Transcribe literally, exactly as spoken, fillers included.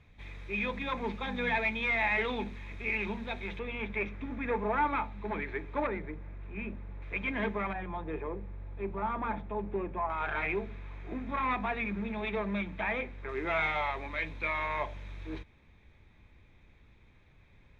Y yo que iba buscando la avenida de la luz y resulta que estoy en este estúpido programa. ¿Cómo dice? ¿Cómo dice? Sí. ¿Quién es el programa del Montesol? El programa más tonto de toda la radio. Un programa para disminuidos mentales. Pero oiga, un momento.